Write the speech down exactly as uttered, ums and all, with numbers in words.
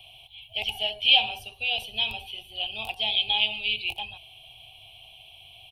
Yagize ati “Amasoko yose ni amasezerano ajyanye n'ayo muri leta nta